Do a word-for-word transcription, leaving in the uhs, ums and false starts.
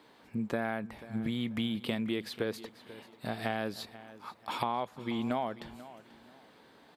that V B can be expressed uh, as half V naught